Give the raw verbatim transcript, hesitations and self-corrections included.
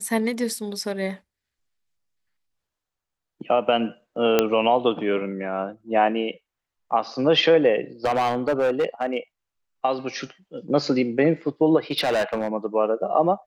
Sen ne diyorsun bu soruya? Ya ben e, Ronaldo diyorum ya. Yani aslında şöyle zamanında böyle hani az buçuk nasıl diyeyim benim futbolla hiç alakam olmadı bu arada ama